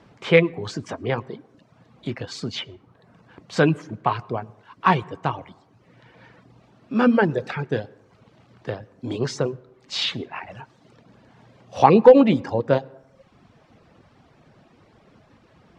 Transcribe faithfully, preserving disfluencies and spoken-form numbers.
天国是怎么样的一个事情，征服八端，爱的道理，慢慢的他的的名声起来了。皇宫里头的